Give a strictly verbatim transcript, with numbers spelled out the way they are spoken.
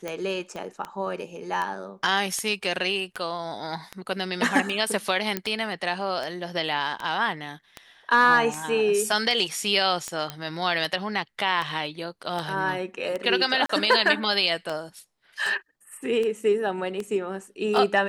de leche, alfajores, helado. Ay, sí, qué rico. Cuando mi mejor amiga se fue a Argentina me trajo los de La Habana. Ay, Ah, sí. son deliciosos, me muero. Me trajo una caja y yo, ay, no. Ay, qué Creo que me rico. los comí en el mismo día todos. Sí, sí, son buenísimos. Oh, Y también